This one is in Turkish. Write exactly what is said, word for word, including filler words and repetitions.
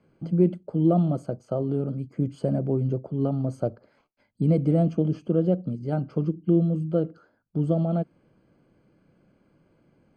antibiyotik kullanmasak, sallıyorum iki üç sene boyunca kullanmasak yine direnç oluşturacak mıyız? Yani çocukluğumuzda bu zamana